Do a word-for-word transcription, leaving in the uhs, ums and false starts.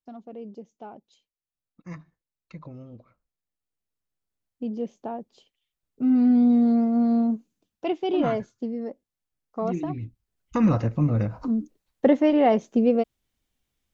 Sono fare i gestacci. Eh, che comunque. I gestacci. Mm, Fammela te, preferiresti vivere... dimmi, Cosa? dimmi. Fammela te, fammela te. Mm. Preferiresti vivere